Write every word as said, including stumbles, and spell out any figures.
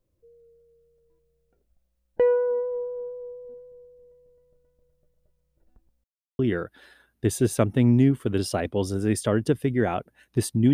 Clear. This is something new for the disciples as they started to figure out this new